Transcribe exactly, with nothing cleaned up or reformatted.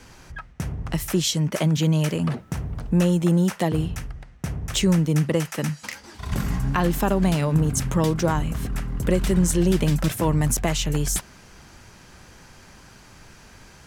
Efficient engineering. Made in Italy. Tuned in Britain. Alfa Romeo meets ProDrive, Britain's leading performance specialist.